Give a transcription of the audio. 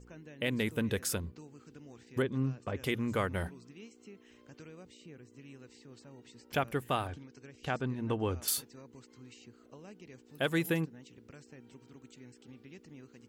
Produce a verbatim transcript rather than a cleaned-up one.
and Nathan Dixon. Written by Caden Gardner. Chapter five. Cabin in the Woods. Everything